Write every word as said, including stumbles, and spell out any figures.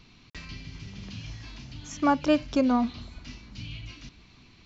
смотреть кино